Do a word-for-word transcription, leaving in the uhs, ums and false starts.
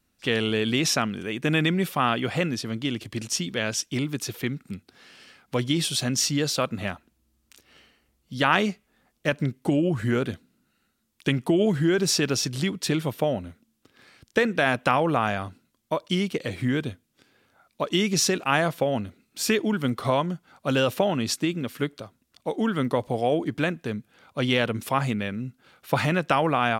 skal læse sammen i dag, den er nemlig fra Johannes evangelie kapitel ti, vers elleve til femten, hvor Jesus han siger sådan her. Jeg er den gode hyrde. Den gode hyrde sætter sit liv til for fårene. Den, der er daglejer og ikke er hyrde, og ikke selv ejer fårene, ser ulven komme og lader fårene i stikken og flygter. Og ulven går på rov iblandt dem og jager dem fra hinanden, for han er daglejer